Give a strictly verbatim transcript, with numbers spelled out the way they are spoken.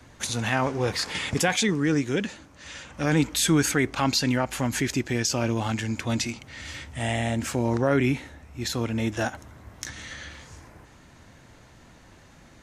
on how it works. It's actually really good. Only two or three pumps and you're up from fifty P S I to one hundred twenty, and for roadie you sort of need that.